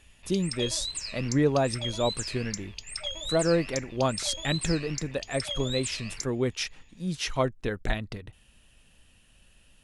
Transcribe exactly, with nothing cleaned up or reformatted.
Seeing this and realizing his opportunity, Frederick at once entered into the explanations for which each heart there panted.